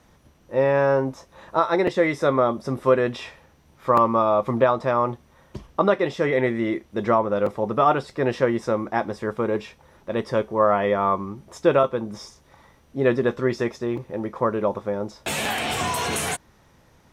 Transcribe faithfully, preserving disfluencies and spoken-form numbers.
And uh, I'm going to show you some um, some footage from uh, from downtown. I'm not going to show you any of the, the drama that unfolded, but I'm just going to show you some atmosphere footage that I took where I um, stood up and, you know, did a three sixty and recorded all the fans.